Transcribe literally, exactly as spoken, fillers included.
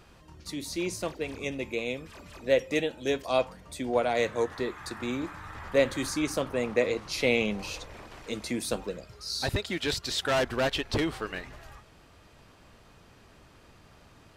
to see something in the game that didn't live up to what I had hoped it to be than to see something that had changed into something else. I think you just described Ratchet two for me.